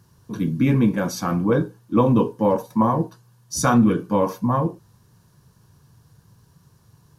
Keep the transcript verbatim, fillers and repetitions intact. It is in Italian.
incontri Birmingham-Sandwell, London-Portsmouth, Sandwell-Portsmouth,